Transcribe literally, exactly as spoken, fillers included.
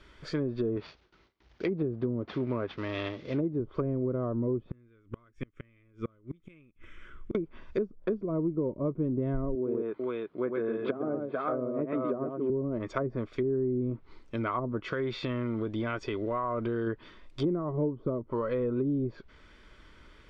Boxing is just, they just doing too much, man, and they just playing with our emotions as boxing fans. Like, we can't, we, it's it's like we go up and down with with with, with the Josh, Josh, uh, Anthony Joshua and Tyson Fury and the arbitration with Deontay Wilder, getting our hopes up for at least